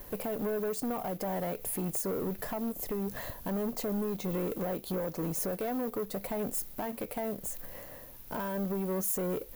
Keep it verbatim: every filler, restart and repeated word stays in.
account where there's not a direct feed, so it would come through an intermediary like Yodlee. So again, we'll go to accounts, bank accounts, and we will say